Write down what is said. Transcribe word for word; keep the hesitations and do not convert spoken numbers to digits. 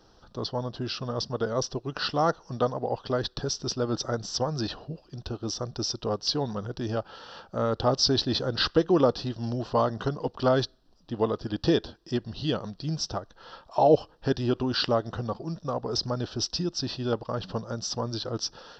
Das war natürlich schon erstmal der erste Rückschlag und dann aber auch gleich Test des Levels eins Punkt zwanzig. Hochinteressante Situation. Man hätte hier äh, tatsächlich einen spekulativen Move wagen können, obgleich die Volatilität eben hier am Dienstag auch hätte hier durchschlagen können nach unten, aber es manifestiert sich hier der Bereich von eins Komma zwanzig als